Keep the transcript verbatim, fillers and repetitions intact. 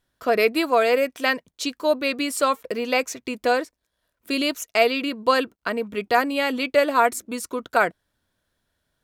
खरेदी वळेरेंतल्यान Chicco baby soft relax teethers, Philips LED bulb आनी ब्रिटानिया लिटल हार्ट्स बिस्कुट काड.